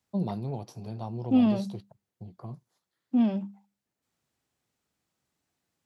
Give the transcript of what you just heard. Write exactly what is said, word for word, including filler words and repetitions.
그건 맞는 것 같은데 나무로 만들 음. 수도 있으니까. 음.